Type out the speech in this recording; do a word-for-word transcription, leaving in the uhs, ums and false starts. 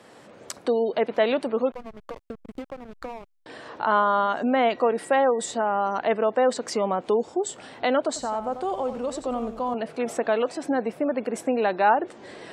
του επιτελείου του Υπουργείου Οικονομικών με κορυφαίους Ευρωπαίους αξιωματούχους, ενώ το Σάββατο ο Υπουργός Οικονομικών ευκλήθηκε καλότητα να συναντηθεί με την Κριστίν Λαγκάρντ,